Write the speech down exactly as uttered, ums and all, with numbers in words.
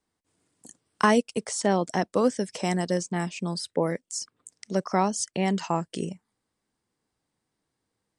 Ike excelled at both of Canada's national sports, lacrosse and hockey.